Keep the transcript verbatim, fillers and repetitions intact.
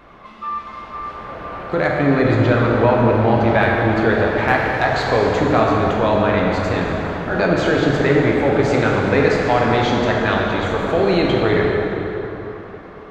Good afternoon, ladies and gentlemen. Welcome to Multivac booth here at the PACK Expo two thousand twelve. My name is Tim. Our demonstration today will be focusing on the latest automation technologies for fully integrated